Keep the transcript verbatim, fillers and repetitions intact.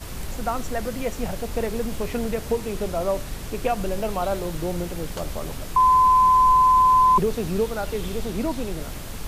सदान celebrity ऐसी हरकत करे, अगले दिन सोशल मीडिया खोल के अंदाजा हो कि क्या ब्लेंडर मारा, लोग दो मिनट में इस बार फॉलो कर। जीरो से जीरो बनाते, जीरो से हीरो क्यों नहीं बनाते?